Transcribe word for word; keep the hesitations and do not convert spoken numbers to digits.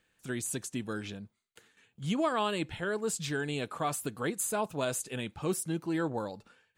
three sixty version. You are on a perilous journey across the Great Southwest in a post-nuclear world.